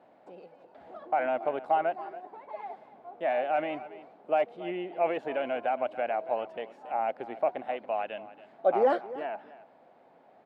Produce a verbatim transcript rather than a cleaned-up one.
I don't know, probably climate. Yeah, I mean, like, you obviously don't know that much about our politics, because uh, we fucking hate Biden. Oh, do you? Uh, yeah.